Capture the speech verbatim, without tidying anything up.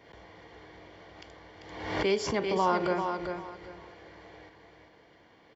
песня плага